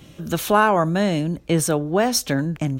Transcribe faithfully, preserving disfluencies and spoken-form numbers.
The flower moon is a western and